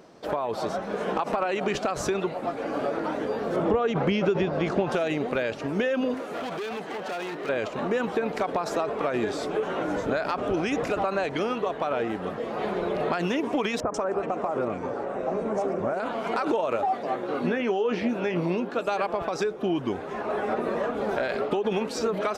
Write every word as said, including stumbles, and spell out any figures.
Falsas. A Paraíba está sendo proibida de, de contrair empréstimo, mesmo podendo contrair empréstimo, mesmo tendo capacidade para isso. Né? A política está negando a Paraíba, mas nem por isso a Paraíba está parando. Né? Agora, nem hoje, nem nunca dará para fazer tudo. É, todo mundo precisa ficar